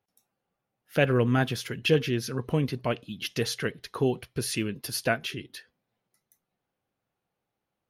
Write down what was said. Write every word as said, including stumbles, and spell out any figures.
Federal magistrate judges are appointed by each district court pursuant to statute.